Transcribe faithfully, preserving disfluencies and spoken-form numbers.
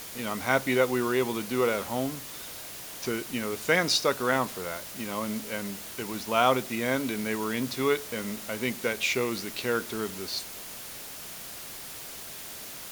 You know, I'm happy that we were able to do it at home. To, you know, the fans stuck around for that, you know, and, and it was loud at the end and they were into it, and I think that shows the character of this